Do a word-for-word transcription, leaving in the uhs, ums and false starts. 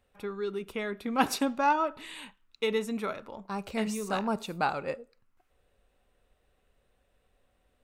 to really care too much about. It is enjoyable. I care so laugh. much about it.